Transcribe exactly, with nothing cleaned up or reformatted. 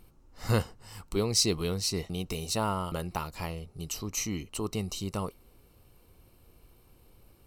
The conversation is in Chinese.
哼，不用谢，不用谢。你等一下门打开，你出去坐电梯到